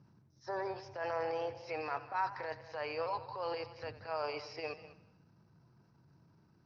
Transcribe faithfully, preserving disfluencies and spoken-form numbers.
svim stanovnicima Pakraca i okolice, kao i svim